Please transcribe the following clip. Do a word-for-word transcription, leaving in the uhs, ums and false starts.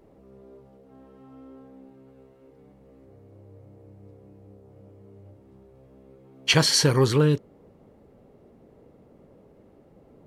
Čas se rozlétá.